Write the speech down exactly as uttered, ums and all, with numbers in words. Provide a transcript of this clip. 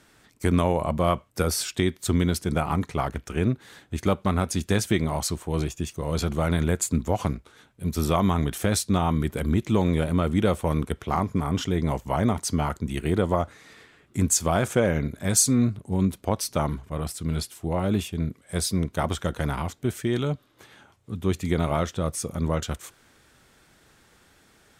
Genau, aber das steht zumindest in der Anklage drin. Ich glaube, man hat sich deswegen auch so vorsichtig geäußert, weil in den letzten Wochen im Zusammenhang mit Festnahmen, mit Ermittlungen ja immer wieder von geplanten Anschlägen auf Weihnachtsmärkten die Rede war. In zwei Fällen, Essen und Potsdam, war das zumindest voreilig. In Essen gab es gar keine Haftbefehle durch die Generalstaatsanwaltschaft.